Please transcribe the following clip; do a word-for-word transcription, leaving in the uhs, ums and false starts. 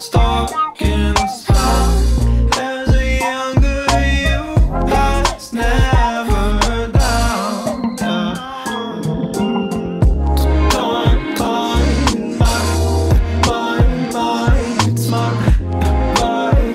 Stuck in the sun. As a younger you, that's never down. Mine, mine, mine, mine, mine, it's mine.